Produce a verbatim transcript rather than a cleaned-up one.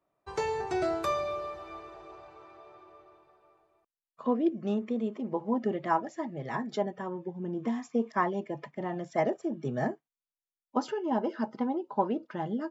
Covid නීති රීති බොහෝ දුරට අවසන් වෙලා ජනතාව බොහොම නිදහසේ කාලය ගත කරන්න සැරසෙද්දිම ඔස්ට්‍රේලියාවේ හතරවැනි කොවිඩ් රැල්ලක්